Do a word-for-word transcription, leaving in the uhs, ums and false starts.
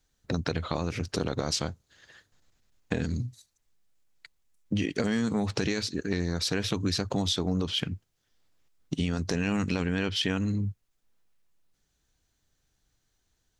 Tan alejado del resto de la casa. Em, y a mí me gustaría eh, hacer eso quizás como segunda opción y mantener la primera opción